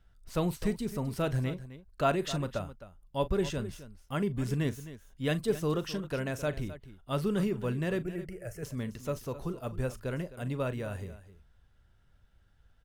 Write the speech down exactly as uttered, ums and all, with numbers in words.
संस्थेची संसाधने, कार्यक्षमता, ऑपरेशन्स आणि बिझनेस यांचे संरक्षण करण्यासाठी अजूनही व्हल्नरॅबिलिटी असेसमेंटचा सखोल अभ्यास करणे अनिवार्य आहे.